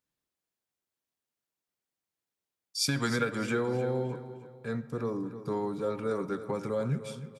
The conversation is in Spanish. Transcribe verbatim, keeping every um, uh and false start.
Sí, pues mira, yo llevo en producto ya alrededor de cuatro años.